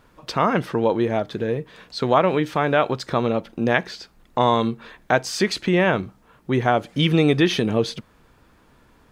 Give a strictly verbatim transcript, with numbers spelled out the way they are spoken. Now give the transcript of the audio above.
time for what we have today. So why don't we find out what's coming up next? Um, at six p.m. we have Evening Edition hosted